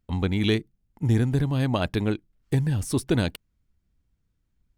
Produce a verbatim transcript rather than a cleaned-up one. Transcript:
കമ്പനിയിലെ നിരന്തരമായ മാറ്റങ്ങൾ എന്നെ അസ്വസ്ഥനാക്കി.